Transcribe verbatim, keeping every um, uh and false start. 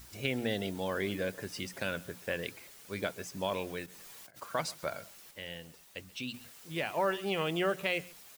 him anymore either, because he's kind of pathetic. We got this model with a crossbow and a jeep. Yeah, or, you know, in your case,